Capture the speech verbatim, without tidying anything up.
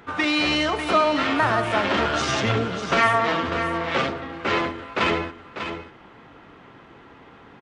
Feel so nice, I could shoot.